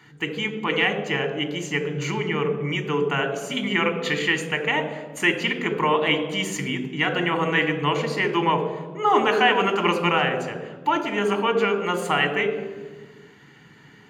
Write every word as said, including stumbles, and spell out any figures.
Такі поняття, якісь як джуніор, мідл та сіньор чи щось таке, це тільки про ай ті-світ. Я до нього не відношуся і думав, ну, нехай вони там розбираються. Потім я заходжу на сайти